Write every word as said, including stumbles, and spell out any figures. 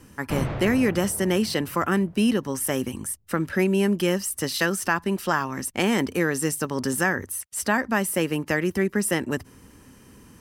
Market, they're your destination for unbeatable savings. From premium gifts to show-stopping flowers and irresistible desserts. Start by saving thirty-three percent with